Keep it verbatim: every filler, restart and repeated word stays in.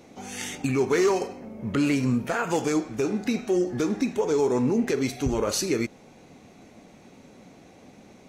y lo veo blindado de, de, un tipo, de un tipo de oro. Nunca he visto un oro así.